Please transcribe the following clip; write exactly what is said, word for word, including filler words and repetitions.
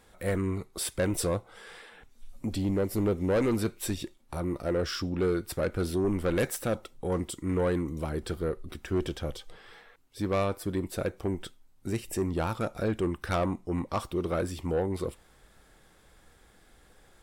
Anne Spencer, die neunzehnhundertneunundsiebzig an einer Schule zwei Personen verletzt hat und neun weitere getötet hat. Sie war zu dem Zeitpunkt sechzehn Jahre alt und kam um acht Uhr dreißig morgens auf